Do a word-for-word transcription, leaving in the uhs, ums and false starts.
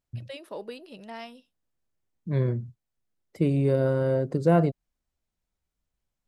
cái tiếng phổ biến hiện nay. Ừ. Thì ờ, thực ra thì